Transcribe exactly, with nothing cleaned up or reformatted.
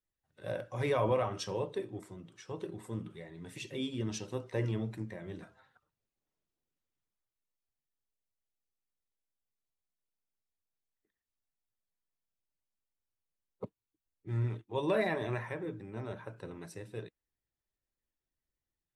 آه، هي عبارة عن شواطئ وفندق، شاطئ وفندق، يعني مفيش أي نشاطات تانية ممكن تعملها. مم، والله يعني أنا حابب إن أنا حتى لما أسافر.